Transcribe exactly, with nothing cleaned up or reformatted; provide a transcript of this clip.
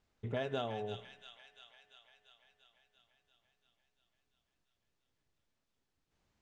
Perdão.